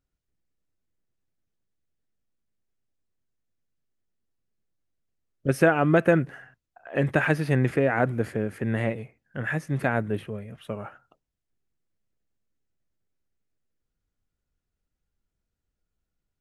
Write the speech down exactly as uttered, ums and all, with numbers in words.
بس عامة، انت حاسس ان في عدل في في النهائي؟ انا حاسس ان في عدل شوية بصراحة.